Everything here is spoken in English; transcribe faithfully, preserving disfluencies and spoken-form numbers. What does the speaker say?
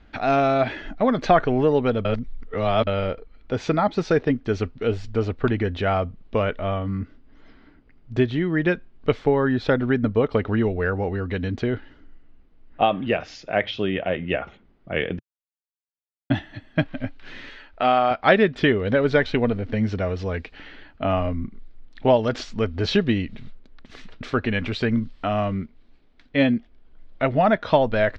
Uh, I want to talk a little bit about uh, the synopsis. I think does a does a pretty good job. But um, did you read it before you started reading the book? Like, were you aware what we were getting into? Um, yes, actually, I yeah, I. uh, I did too, and that was actually one of the things that I was like, um, well, let's let this should be f- freaking interesting. Um, and I want to call back